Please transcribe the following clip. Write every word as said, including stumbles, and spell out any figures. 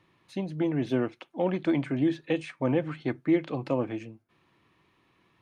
since been reserved, only to introduce Edge whenever he appeared on television.